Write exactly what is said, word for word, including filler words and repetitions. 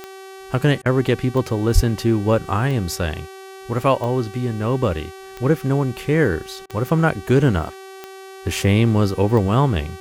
How can I ever get people to listen to what I am saying? What if I'll always be a nobody? What if no one cares? What if I'm not good enough? The shame was overwhelming.